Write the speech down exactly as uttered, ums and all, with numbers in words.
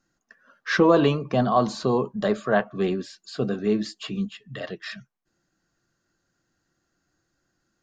Shoveling can also diffract waves so the waves change direction.